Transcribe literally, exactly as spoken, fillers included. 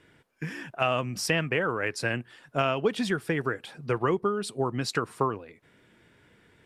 Um, Sam Bear writes in, uh, which is your favorite, the Ropers or Mister Furley?